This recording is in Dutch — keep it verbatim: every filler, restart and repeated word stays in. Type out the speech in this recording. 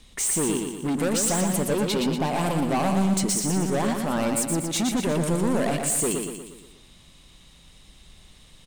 C. Reverse signs of aging by adding volume to smooth laugh lines with Juvederm Velour X C.